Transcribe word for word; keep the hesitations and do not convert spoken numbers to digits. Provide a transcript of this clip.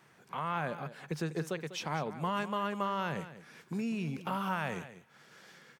I, I it's, a, it's like a child. My, my, my. Me, I.